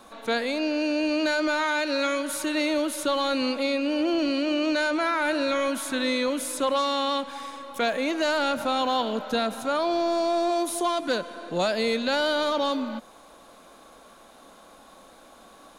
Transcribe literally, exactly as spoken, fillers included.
فإن مع العسر يسرا إن مع العسر يسرا فإذا فرغت فانصب وإلى ربك